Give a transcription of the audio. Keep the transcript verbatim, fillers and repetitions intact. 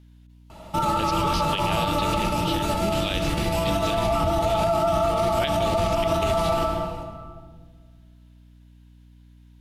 Als Glücksspringer hatte Ken sich ein Hufeisen in seinem Beifahrersitz geklebt.